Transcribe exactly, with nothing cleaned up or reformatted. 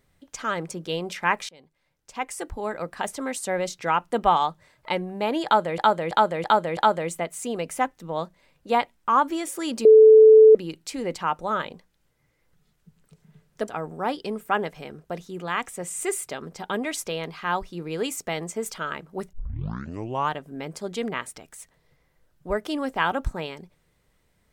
Take time to gain traction. Tech support or customer service dropped the ball, and many others, others, others, others, others that seem acceptable, yet obviously do contribute to the top line. The are right in front of him, but he lacks a system to understand how he really spends his time with a lot of mental gymnastics. Working without a plan,